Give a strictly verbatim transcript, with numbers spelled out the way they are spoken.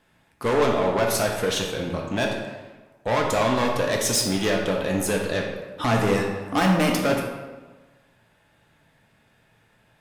Go on our website fresh f m dot net or download the access media dot n z app. Hi there, I'm Matt, but